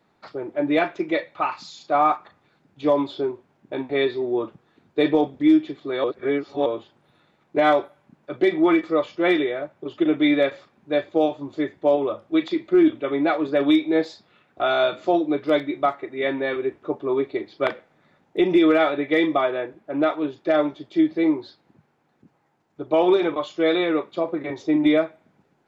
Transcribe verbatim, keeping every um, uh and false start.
and they had to get past Stark, Johnson, and Hazelwood. They bowled beautifully over the floors. Now, a big worry for Australia was going to be their their fourth and fifth bowler, which it proved. I mean, that was their weakness. Uh, Fulton had dragged it back at the end there with a couple of wickets, but India were out of the game by then, and that was down to two things. The bowling of Australia up top against India,